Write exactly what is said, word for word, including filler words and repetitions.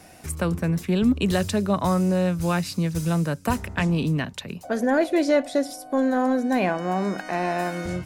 stał ten film i dlaczego on właśnie wygląda tak, a nie inaczej. Poznałyśmy się przez wspólną znajomą. Um,